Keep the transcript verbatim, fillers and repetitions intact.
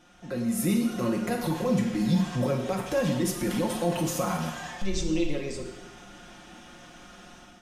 Organisé dans les quatre coins du pays pour un partage d'expériences entre femmes. Des journées de réseau.